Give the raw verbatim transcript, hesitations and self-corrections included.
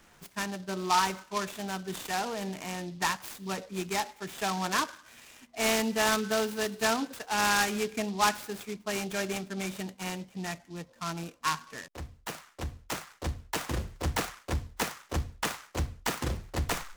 kind of the live portion of the show, and, and that's what you get for showing up. And um, those that don't, uh, you can watch this replay, enjoy the information, and connect with Connie after.